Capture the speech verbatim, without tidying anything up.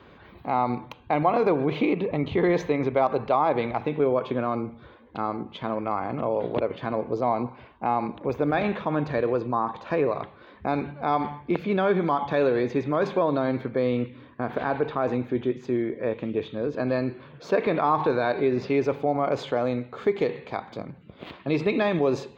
Um, and one of the weird and curious things about the diving, I think we were watching it on um, Channel nine or whatever channel it was on, um, was the main commentator was Mark Taylor. And um, if you know who Mark Taylor is, he's most well known for being uh, for advertising Fujitsu air conditioners. And then second after that is he is a former Australian cricket captain. And his nickname was